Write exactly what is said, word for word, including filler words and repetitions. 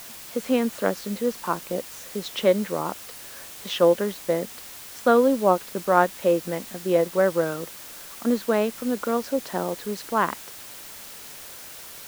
his hands thrust into his pockets, his chin dropped, his shoulders bent, slowly walked the broad pavement of the Edgware Road on his way from the girls' hotel to his flat.